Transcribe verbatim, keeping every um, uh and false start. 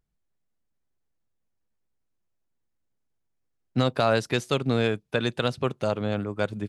No, cada vez que estornude, teletransportarme a un lugar